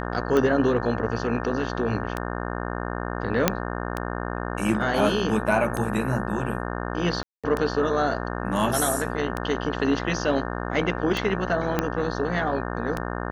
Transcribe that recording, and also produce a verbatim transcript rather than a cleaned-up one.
a coordenadora como professora em todas as turmas. Entendeu? E Aí, botaram a coordenadora? Isso, a professora lá, lá na hora que, que a gente fazia inscrição. Aí depois que eles botaram o nome do professor real, entendeu?